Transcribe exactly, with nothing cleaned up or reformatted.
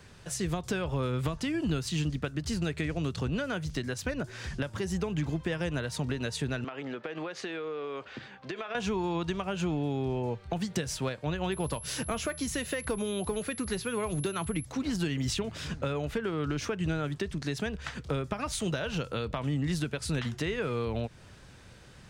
C'est vingt heures vingt et une, si je ne dis pas de bêtises, nous accueillerons notre non-invité de la semaine, la présidente du groupe R N à l'Assemblée nationale, Marine Le Pen. Ouais, c'est euh, démarrage, au, démarrage au, en vitesse, ouais, on est, on est content. Un choix qui s'est fait comme on, comme on fait toutes les semaines, voilà, on vous donne un peu les coulisses de l'émission. Euh, on fait le, le choix du non-invité toutes les semaines euh, par un sondage, euh, parmi une liste de personnalités. Euh, on...